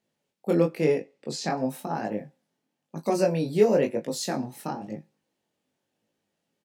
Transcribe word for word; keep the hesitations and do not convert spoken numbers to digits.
quello che possiamo fare, la cosa migliore che possiamo fare.